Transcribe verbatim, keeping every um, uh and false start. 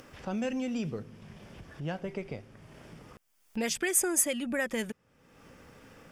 Tha merr një libër, ja te ke ke. Me shpresën se librat e